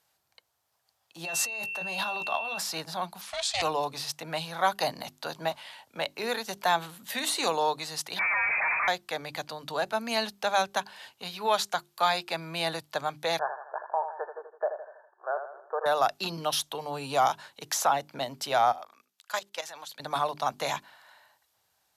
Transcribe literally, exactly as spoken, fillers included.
Ja se, että me ei haluta olla siitä, se on kuin fysiologisesti meihin rakennettu. Että me, me yritetään fysiologisesti kaikkea, mikä tuntuu epämiellyttävältä ja juosta kaiken miellyttävän perässä. Onko se sitten todella innostunut ja excitement ja kaikkea semmoista, mitä me halutaan tehdä.